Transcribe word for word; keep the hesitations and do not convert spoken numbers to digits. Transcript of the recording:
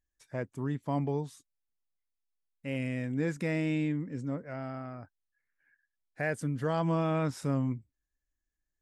had three fumbles. And this game is no uh, had some drama, some